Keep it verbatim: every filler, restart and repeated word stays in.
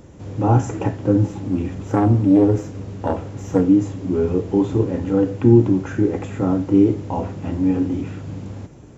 Bus captains with some years of service will also enjoy two to three extra days of annual leave